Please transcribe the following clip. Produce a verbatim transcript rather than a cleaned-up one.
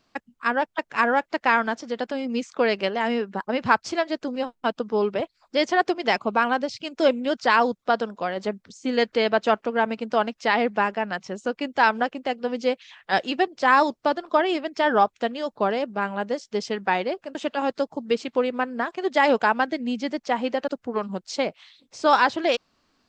আরো একটা আরো একটা কারণ আছে যেটা তুমি মিস করে গেলে। আমি ভা- আমি ভাবছিলাম যে তুমি হয়তো বলবে যে এছাড়া তুমি দেখো বাংলাদেশ কিন্তু এমনিও চা উৎপাদন করে, যে সিলেটে বা চট্টগ্রামে কিন্তু অনেক চায়ের বাগান আছে। তো কিন্তু আমরা কিন্তু একদমই যে ইভেন চা উৎপাদন করে, ইভেন চা রপ্তানিও করে বাংলাদেশ দেশের বাইরে, কিন্তু সেটা হয়তো খুব বেশি পরিমাণ না। কিন্তু যাই হোক, আমাদের নিজেদের চাহিদাটা তো পূরণ হচ্ছে। সো আসলে